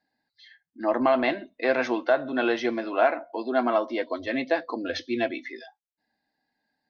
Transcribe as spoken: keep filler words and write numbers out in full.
Normalment és resultat d'una lesió medul·lar o d'una malaltia congènita com l'espina bífida.